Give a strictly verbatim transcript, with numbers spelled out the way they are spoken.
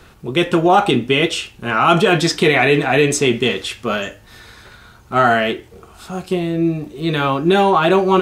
We'll get to walking, bitch. No, I'm, I'm just kidding. I didn't I didn't say bitch, but all right. Fucking, you know, no, I don't want